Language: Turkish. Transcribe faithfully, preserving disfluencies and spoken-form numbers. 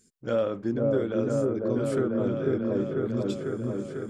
Ya benim de öyle aslında konuşuyorum ben de. Konuşuyorum, konuşuyorum.